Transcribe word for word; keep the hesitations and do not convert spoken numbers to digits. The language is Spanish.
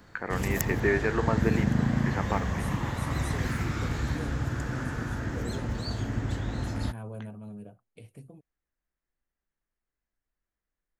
Carón y ese debe ser lo más de lindo, esa parte. Ah, bueno, hermano, mira, este es como